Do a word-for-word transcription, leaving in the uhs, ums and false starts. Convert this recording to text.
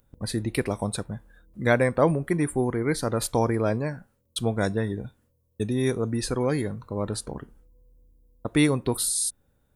masih dikit lah konsepnya. Nggak ada yang tahu, mungkin di full release ada storyline-nya, semoga aja gitu. Jadi lebih seru lagi kan kalau ada story. Tapi untuk